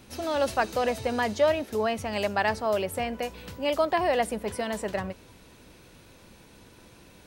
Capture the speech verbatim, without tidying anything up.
Es uno de los factores de mayor influencia en el embarazo adolescente en el contagio de las infecciones de transmisión.